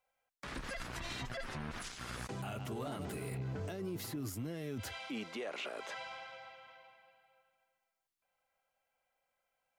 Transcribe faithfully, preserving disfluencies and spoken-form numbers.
Атланты. Они все знают и держат.